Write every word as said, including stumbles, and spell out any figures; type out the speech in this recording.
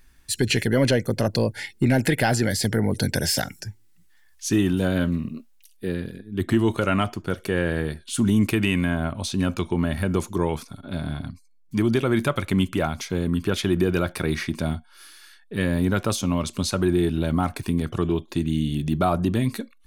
specie che abbiamo già incontrato in altri casi, ma è sempre molto interessante. Sì, il, eh, l'equivoco era nato perché su LinkedIn eh, ho segnato come Head of Growth. Eh, devo dire la verità perché mi piace, mi piace l'idea della crescita. Eh, in realtà sono responsabile del marketing e prodotti di, di Buddybank,